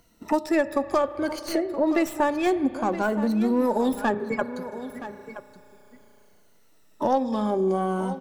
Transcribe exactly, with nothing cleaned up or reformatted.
Potaya topu atmak için on beş saniyen mi kaldı? Ay biz bunu on saniyede yaptık. Allah Allah.